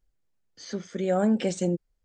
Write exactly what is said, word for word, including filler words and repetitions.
¿Sufrió en qué sentido?